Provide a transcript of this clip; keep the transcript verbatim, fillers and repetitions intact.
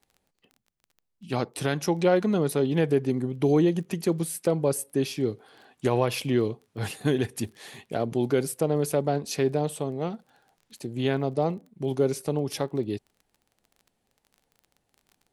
Ya tren çok yaygın da mesela yine dediğim gibi doğuya gittikçe bu sistem basitleşiyor. Yavaşlıyor. Öyle, öyle diyeyim. Ya Bulgaristan'a mesela ben şeyden sonra işte Viyana'dan Bulgaristan'a uçakla geçtim.